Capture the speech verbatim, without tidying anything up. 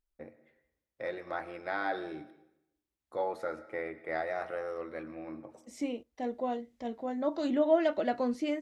el imaginar cosas que, que hay alrededor del mundo. Sí, tal cual, tal cual, ¿no? Y luego la, la conciencia